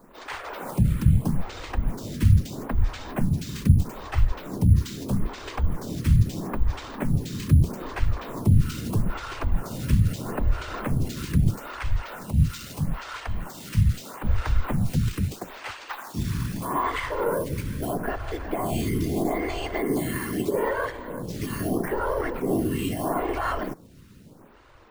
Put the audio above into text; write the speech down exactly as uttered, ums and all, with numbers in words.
Woke up today and didn't even know you. So go with me, you're